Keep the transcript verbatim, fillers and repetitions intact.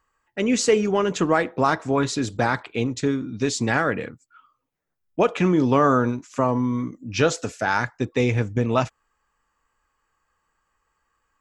And you say you wanted to write Black voices back into this narrative. What can we learn from just the fact that they have been left?